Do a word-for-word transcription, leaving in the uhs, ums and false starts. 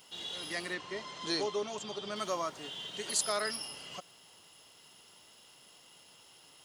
Gangrape के, वो दोनों उस मुकदमे में गवाह थे। तो इस कारण